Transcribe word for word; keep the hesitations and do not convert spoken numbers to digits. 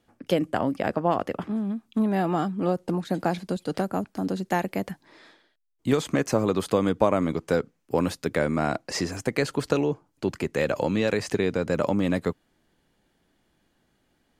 kenttä onkin aika vaativa. Mm, nimenomaan luottamuksen kasvatus tuota kautta on tosi tärkeää. Jos Metsähallitus toimii paremmin, kun te onnistutte käymään sisäistä keskustelua, tutkii teidän omia ristiriitoja, teidän omia näkökulmia,